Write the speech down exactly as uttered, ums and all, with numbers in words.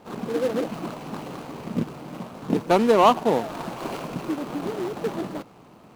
Están debajo.